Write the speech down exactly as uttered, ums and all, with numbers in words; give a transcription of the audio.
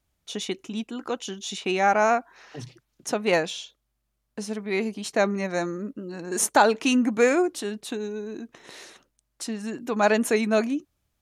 czy się tli tylko, czy, czy się jara, co wiesz, zrobiłeś jakiś tam, nie wiem, stalking był, czy, czy, czy to ma ręce i nogi?